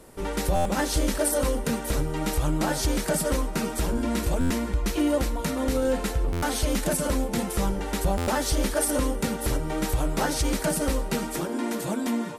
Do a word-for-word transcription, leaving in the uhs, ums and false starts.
Fabashi kasarupi fan fan bashi kasarupi fan fan iyo mama we bashi kasarupi fan fan bashi kasarupi fan fan bashi kasarupi fan fan